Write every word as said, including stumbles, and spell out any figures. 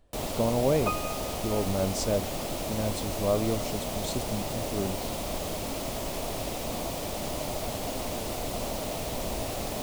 Gone away, the old man said, in answer to Alyosha's persistent inquiries.